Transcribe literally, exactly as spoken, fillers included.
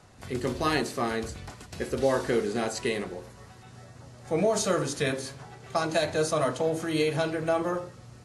and compliance fines if the barcode is not scannable. For more service tips, contact us on our toll-free eight hundred number